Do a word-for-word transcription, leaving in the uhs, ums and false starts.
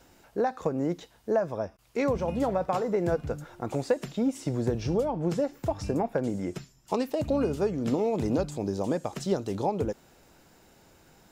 La chronique, la vraie. Et aujourd'hui on va parler des notes, un concept qui, si vous êtes joueur, vous est forcément familier. En effet, qu'on le veuille ou non, les notes font désormais partie intégrante de la